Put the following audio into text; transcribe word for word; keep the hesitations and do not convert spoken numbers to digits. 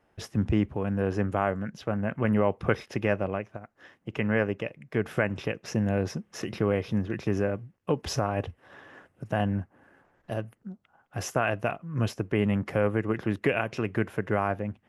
interesting people in those environments when when you're all pushed together like that. You can really get good friendships in those situations, which is a upside. But then uh, I started that must have been in COVID, which was good, actually good for driving.